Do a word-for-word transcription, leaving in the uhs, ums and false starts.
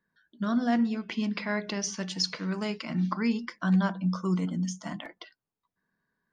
Non-Latin European characters such as Cyrillic and Greek are not included in the standard.